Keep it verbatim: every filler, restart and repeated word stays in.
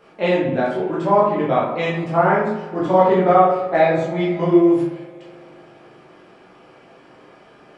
And that's what we're talking about. End times, we're talking about as we move